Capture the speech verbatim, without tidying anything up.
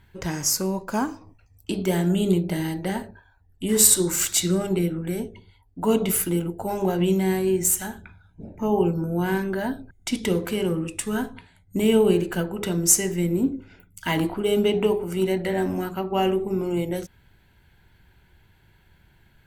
Tasooka, Idi Amin Dada, Yusuf Kironderule, Godfrey Lukongwa Binaisa, Paul Muwanga, Tito Okello Lutwa ne Yoweri Kaguta Museveni alikulembedde okuviira ddala mu mwaka gwa lukumi mu lwenda